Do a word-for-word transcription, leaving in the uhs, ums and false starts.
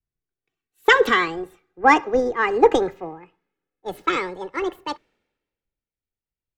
Sometimes what we are looking for is found in unexpected